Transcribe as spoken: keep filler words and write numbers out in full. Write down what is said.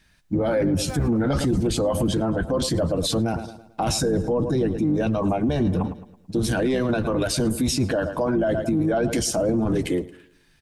Y va, el sistema inmunológico incluso va a funcionar mejor si la persona hace deporte y actividad normalmente. Entonces ahí hay una correlación física con la actividad que sabemos de que